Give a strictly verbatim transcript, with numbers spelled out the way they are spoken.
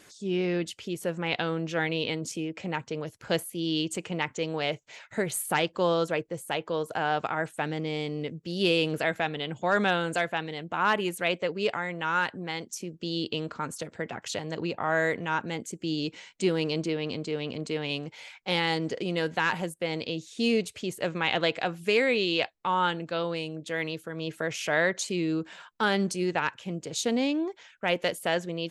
huge piece of my own journey into connecting with Pussy, to connecting with her cycles, right? The cycles of our feminine beings, our feminine hormones, our feminine bodies, right? That we are not meant to be in constant production, that we are not meant to be doing and doing and doing and doing. And, you know, that has been a huge piece of my, like a very ongoing journey for me, for sure, to undo that conditioning, right? That says we need